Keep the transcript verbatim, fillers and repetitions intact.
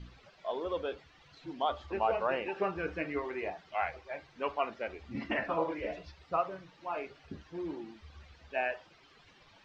a little bit too much for this my brain. This one's going to send you over the edge. All right. Okay? No pun intended. Over the edge. Southern Flight proves that